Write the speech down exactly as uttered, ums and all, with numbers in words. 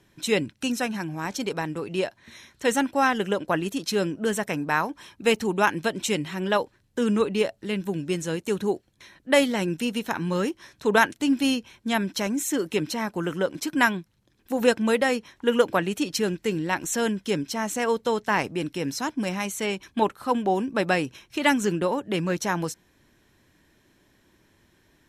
chuyển, kinh doanh hàng hóa trên địa bàn nội địa. Thời gian qua, lực lượng quản lý thị trường đưa ra cảnh báo về thủ đoạn vận chuyển hàng lậu từ nội địa lên vùng biên giới tiêu thụ. Đây là hành vi vi phạm mới, thủ đoạn tinh vi nhằm tránh sự kiểm tra của lực lượng chức năng. Vụ việc mới đây, lực lượng quản lý thị trường tỉnh Lạng Sơn kiểm tra xe ô tô tải biển kiểm soát mười hai C một không bốn bảy bảy khi đang dừng đỗ để mời chào một